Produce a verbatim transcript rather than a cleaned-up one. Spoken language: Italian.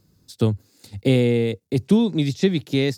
E, e tu mi dicevi che